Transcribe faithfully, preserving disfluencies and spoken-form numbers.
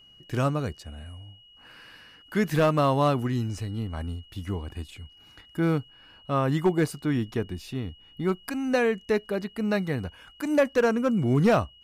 드라마가 있잖아요. 그 드라마와 우리 인생이 많이 비교가 되죠. 그, 아, 이 곡에서도 얘기하듯이 이거 끝날 때까지 끝난 게 아니다. 끝날 때라는 건 뭐냐?